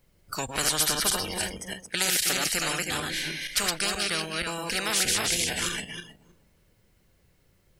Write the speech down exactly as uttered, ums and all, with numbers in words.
Kroppen som står på golvet lyfte den till munnen, tog en klor och grimasade vidare.